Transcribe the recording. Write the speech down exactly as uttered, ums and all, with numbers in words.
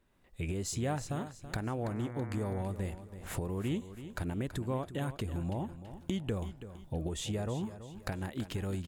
Gĩsiasa kana woni ũngĩ o wothe, bũrũri kana mĩtugo ya kĩhumo, indo, ũgũciarwo kana ikĩro